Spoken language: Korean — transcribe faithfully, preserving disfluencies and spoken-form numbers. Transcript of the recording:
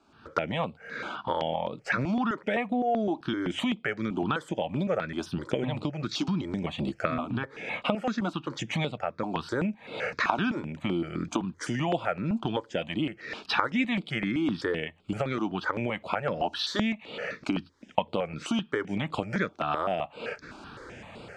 다면 어, 장모를 빼고 그 수익 배분을 논할 수가 없는 것 아니겠습니까? 왜냐하면 그분도 지분이 있는 것이니까. 근데 항소심에서 좀 집중해서 봤던 것은 다른 그 좀 주요한 동업자들이 자기들끼리 이제 윤석열 후보 장모의 관여 없이 그 어떤 수익 배분을 건드렸다.